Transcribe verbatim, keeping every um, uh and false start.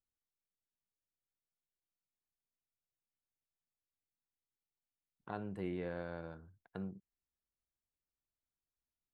Anh thì ờ, anh